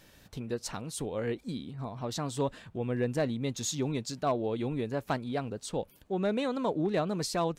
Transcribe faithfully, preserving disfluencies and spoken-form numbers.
庭的场所而已，好像说我们人在里面只是永远知道我永远在犯一样的错，我们没有那么无聊那么消